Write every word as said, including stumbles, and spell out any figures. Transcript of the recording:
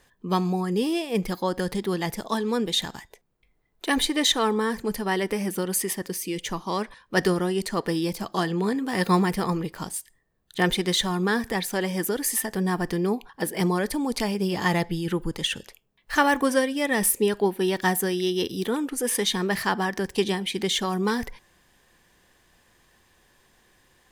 و مانع انتقادات دولت آلمان بشود. جمشید شارمحت متولد هزار و سیصد و سی و چهار و دارای تابعیت آلمان و اقامت آمریکاست. جمشید شارمحت در سال هزار و سیصد و نود و نه از امارات متحده عربی ربوده شد. خبرگزاری رسمی قوه قضاییه ایران روز سه‌شنبه خبر داد که جمشید شارمحت